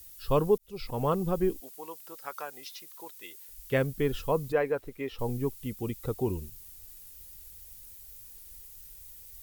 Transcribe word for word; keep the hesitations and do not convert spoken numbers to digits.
সর্বত্র সমানভাবে উপলব্ধ থাকা নিশ্চিত করতে ক্যাম্পের সব জায়গা থেকে সংযোগটি পরীক্ষা করুন।